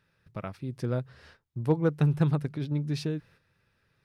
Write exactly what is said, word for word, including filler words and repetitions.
parafii i tyle. W ogóle ten temat jakoś nigdy się